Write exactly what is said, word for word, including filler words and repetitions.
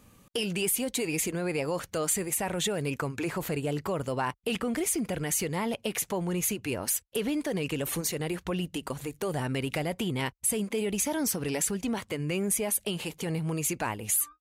El dieciocho y diecinueve de agosto se desarrolló en el Complejo Ferial Córdoba el Congreso Internacional Expo Municipios, evento en el que los funcionarios políticos de toda América Latina se interiorizaron sobre las últimas tendencias en gestiones municipales.